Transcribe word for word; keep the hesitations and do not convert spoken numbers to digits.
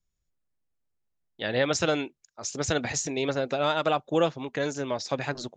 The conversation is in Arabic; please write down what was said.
يعني هي مثلا، اصل مثلا بحس ان ايه، مثلا انا بلعب كوره فممكن انزل مع اصحابي حجز